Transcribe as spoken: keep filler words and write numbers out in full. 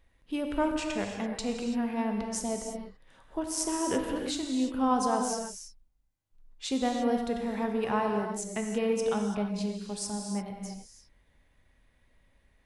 He approached her, and taking her hand, said, "What sad affliction you cause us!" She then lifted her heavy eyelids and gazed on Genji for some minutes.